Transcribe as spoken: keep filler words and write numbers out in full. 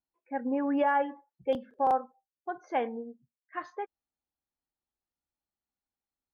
Cernywiaid, geiffordd, pontsenni, castell